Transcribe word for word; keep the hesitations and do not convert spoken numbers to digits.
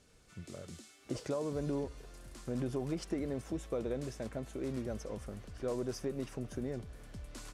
und bleiben. Ich glaube, wenn du, wenn du so richtig in dem Fußball drin bist, dann kannst du eh nie ganz aufhören. Ich glaube, das wird nicht funktionieren.